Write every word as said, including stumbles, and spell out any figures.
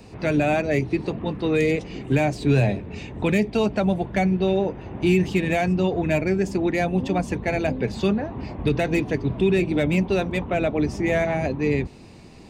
trasladar a distintos puntos de las ciudades. Con esto estamos buscando ir generando una red de seguridad mucho más cercana a las personas, dotar de infraestructura y equipamiento también para la policía de